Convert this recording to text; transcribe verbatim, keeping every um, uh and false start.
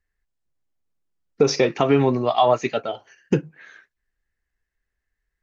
確かに食べ物の合わせ方。